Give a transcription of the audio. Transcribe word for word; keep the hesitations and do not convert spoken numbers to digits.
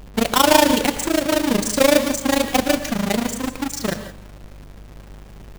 May Allah, the Excellent One, restore this night ever tremendous and conserve.